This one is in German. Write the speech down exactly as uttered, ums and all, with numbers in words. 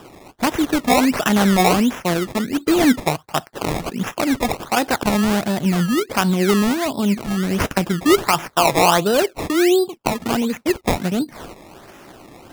Herzlich willkommen zu einer neuen Folge vom Ideentalk-Podcast. Ich freue mich, dass ich heute eine äh, Energiekanone und eine Strategiefachfrau habe, zu als meine Gesprächspartnerin.